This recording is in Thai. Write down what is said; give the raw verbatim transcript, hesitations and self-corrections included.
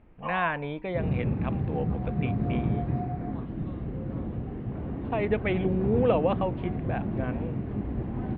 หน้านี้ก็ยังเห็นทำตัวปกติดีใครจะไปรู้หรอว่าเขาคิดแบบนั้น